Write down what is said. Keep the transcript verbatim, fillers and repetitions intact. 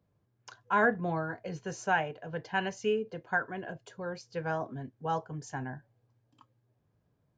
Ardmore is the site of a Tennessee Department of Tourist Development Welcome Center.